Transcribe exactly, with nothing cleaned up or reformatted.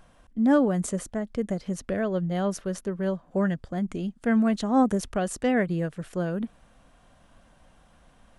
No one suspected that his barrel of nails was the real horn of plenty, from which all this prosperity overflowed.